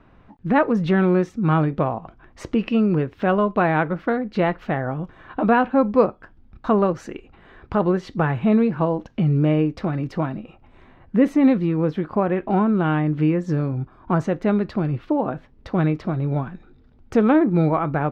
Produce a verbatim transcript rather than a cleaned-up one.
That was journalist Molly Ball speaking with fellow biographer Jack Farrell about her book, Pelosi, published by Henry Holt in May twenty twenty. This interview was recorded online via Zoom on September twenty-fourth, twenty twenty-one. To learn more about